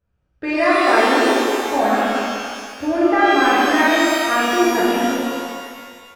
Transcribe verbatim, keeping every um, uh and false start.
ᱯᱮᱲᱟ ᱯᱟᱹᱲᱦᱟᱹ ᱠᱷᱚᱱ ᱦᱚᱱᱰᱟ ᱢᱟᱨᱠᱮᱴ ᱟᱹᱛᱩ ᱦᱟᱹᱵᱤᱡ